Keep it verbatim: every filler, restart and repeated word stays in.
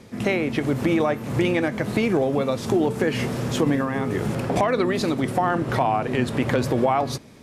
Cage, it would be like being in a cathedral with a school of fish swimming around you. Part of the reason that we farm cod is because the wild